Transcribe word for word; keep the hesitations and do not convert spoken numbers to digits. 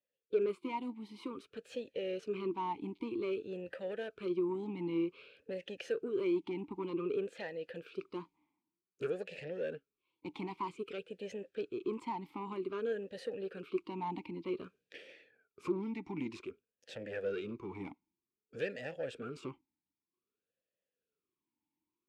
Jamen, det er et oppositionsparti, øh, som han var en del af i en kortere periode, men øh, man gik så ud af igen på grund af nogle interne konflikter. Ja, hvorfor gik han ud af det? Jeg kender faktisk ikke rigtigt de sådan, interne forhold. Det var noget af personlige konflikter med andre kandidater. Foruden det politiske, som vi har været inde på her, hvem er Roy Smann så?